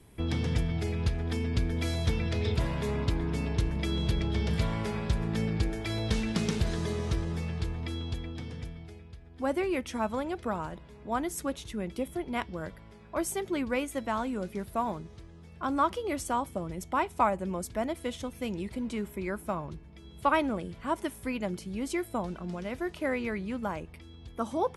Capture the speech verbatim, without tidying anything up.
Whether you're traveling abroad, want to switch to a different network, or simply raise the value of your phone, unlocking your cell phone is by far the most beneficial thing you can do for your phone. Finally, have the freedom to use your phone on whatever carrier you like. The whole